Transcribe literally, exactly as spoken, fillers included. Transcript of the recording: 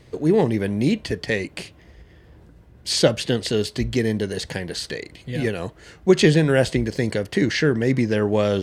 we won't even need to take substances to get into this kind of state, yeah. you know, which is interesting to think of too. Sure, maybe there was